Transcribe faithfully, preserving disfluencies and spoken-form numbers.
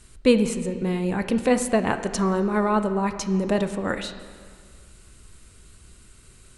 Be this as it may, I confess that at the time I rather liked him the better for it.